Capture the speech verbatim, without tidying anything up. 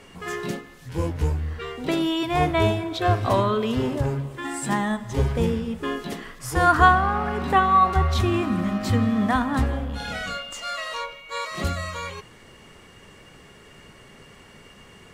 Being an angel all year, Santa baby, so hurry down the chimney tonight.